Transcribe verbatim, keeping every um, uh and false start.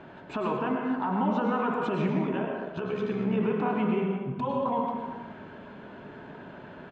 przelotem, a może nawet przezimuje, żebyście mnie wyprawili dokąd